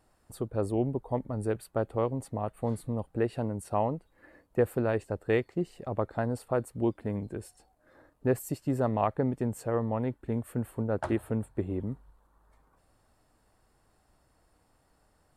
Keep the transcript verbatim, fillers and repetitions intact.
zur Person bekommt man selbst bei teuren Smartphones nur noch blechernen Sound, der vielleicht erträglich, aber keinesfalls wohlklingend ist. Lässt sich dieser Makel mit den Saramonic Blink fünfhundert T fünf beheben?